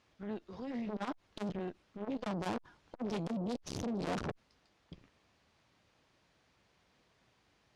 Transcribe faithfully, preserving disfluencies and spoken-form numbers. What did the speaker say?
Le ruvuma et le luganda ont des débits similaires.